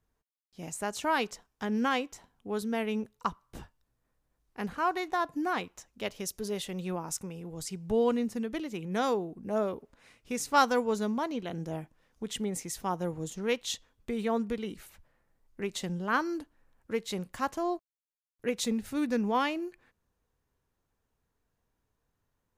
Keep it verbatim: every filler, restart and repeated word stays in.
Yes, that's right. A knight was marrying up. And how did that knight get his position, you ask me? Was he born into nobility? No, no. His father was a moneylender, which means his father was rich beyond belief. Rich in land, rich in cattle, rich in food and wine.